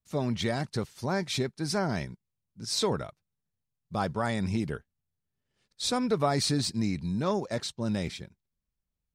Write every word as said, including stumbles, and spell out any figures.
Phone jack to flagship design. Sort of. By Brian Heater. Some devices need no explanation.